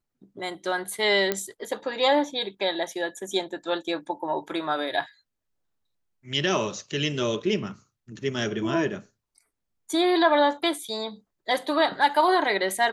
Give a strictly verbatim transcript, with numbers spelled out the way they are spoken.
Entonces, se podría decir que la ciudad se siente todo el tiempo como primavera. Mirá vos, qué lindo clima, un clima de primavera. Sí, la verdad que sí. Estuve, acabo de regresar